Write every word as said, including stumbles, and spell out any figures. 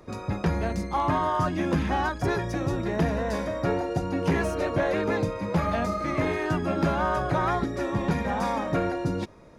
That's all you have to do, yeah. Kiss me, baby, and feel the love come through now.